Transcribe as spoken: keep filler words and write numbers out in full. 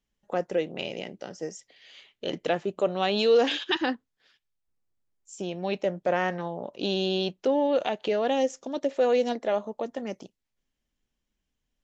cuatro y media, entonces el tráfico no ayuda. Sí, muy temprano. ¿Y tú a qué hora es? ¿Cómo te fue hoy en el trabajo? Cuéntame a ti.